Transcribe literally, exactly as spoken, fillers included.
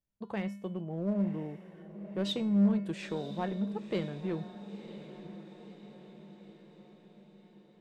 Conhece todo mundo. Eu achei muito show, vale muito a pena, viu?